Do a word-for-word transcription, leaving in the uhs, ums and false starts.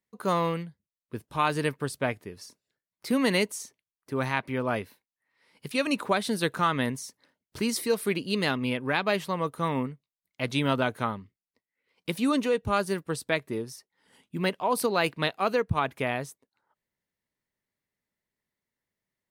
Cone with positive perspectives. Two minutes to a happier life. If you have any questions or comments, please feel free to email me at rabbi shlomo cohn at gmail dot com. If you enjoy Positive Perspectives, you might also like my other podcast,